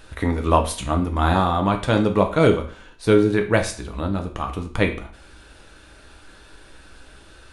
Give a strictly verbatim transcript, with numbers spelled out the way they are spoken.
Hooking the lobster under my arm, I turned the block over so that it rested on another part of the paper.